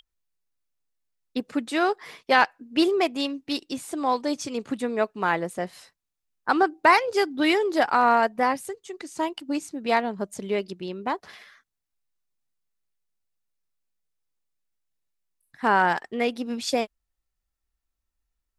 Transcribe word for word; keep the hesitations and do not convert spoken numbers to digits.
İpucu ya bilmediğim bir isim olduğu için ipucum yok maalesef. Ama bence duyunca aa dersin çünkü sanki bu ismi bir yerden hatırlıyor gibiyim ben. Ha ne gibi bir şey